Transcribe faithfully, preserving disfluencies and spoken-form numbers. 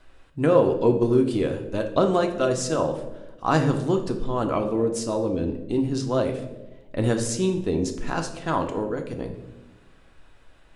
Know, O Bulukiya, that unlike thyself, I have looked upon our Lord Solomon in his life, and have seen things past count or reckoning.